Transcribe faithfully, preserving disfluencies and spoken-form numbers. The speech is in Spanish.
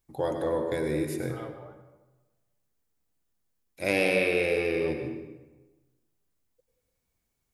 ¿Cuánto que Ah, dice? bueno. Eh,